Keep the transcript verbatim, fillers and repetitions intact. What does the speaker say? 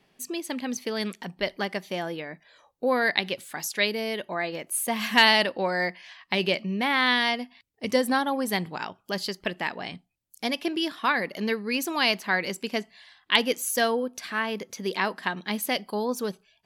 It's me sometimes feeling a bit like a failure, or I get frustrated, or I get sad, or I get mad. It does not always end well. Let's just put it that way. And it can be hard. And the reason why it's hard is because I get so tied to the outcome. I set goals with